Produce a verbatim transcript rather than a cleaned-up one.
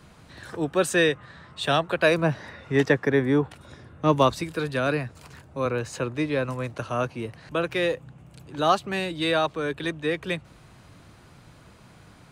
ऊपर से शाम का टाइम है, ये चेक करें व्यू। हम वापसी की तरफ जा रहे हैं और सर्दी जो है ना वो इंतहा की है। बल्कि लास्ट में ये आप क्लिप देख लें।